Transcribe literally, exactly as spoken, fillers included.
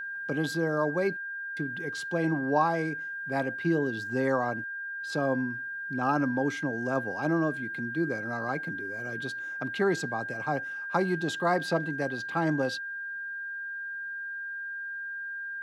But is there a way to explain why that appeal is there on some non-emotional level? I don't know if you can do that or not, or I can do that. I just, I'm curious about that, how, how you describe something that is timeless.